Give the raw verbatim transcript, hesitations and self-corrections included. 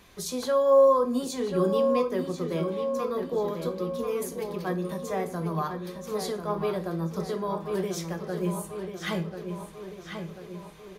史上にじゅうよにんめということで、そのこうちょっと記念すべき場に立ち会えたのは、その瞬間を見れたのはとても嬉しかったです。はい。はい。